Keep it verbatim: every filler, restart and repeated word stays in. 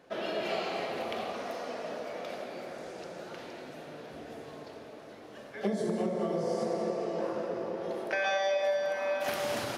Es un